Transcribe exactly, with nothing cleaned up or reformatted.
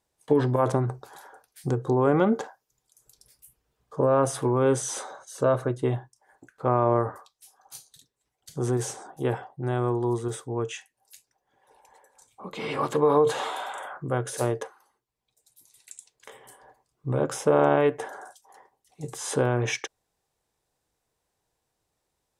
push button deployment class with safety cover. This, yeah, never lose this watch. Okay, what about backside? Backside, it's uh,